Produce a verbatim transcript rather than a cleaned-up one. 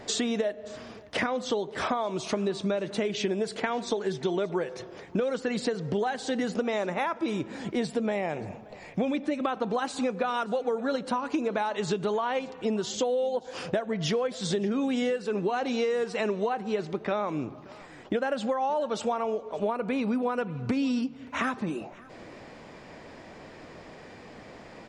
see that counsel comes from this meditation, and this counsel is deliberate. Notice that he says, blessed is the man, happy is the man. When we think about the blessing of God, what we're really talking about is a delight in the soul that rejoices in who he is and what he is and what he has become. You know, that is where all of us want to want to be. We want to be happy.